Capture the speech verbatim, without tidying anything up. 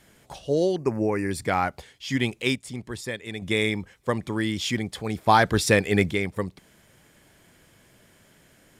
cold the Warriors got, shooting eighteen percent in a game from three, shooting twenty-five percent in a game from three.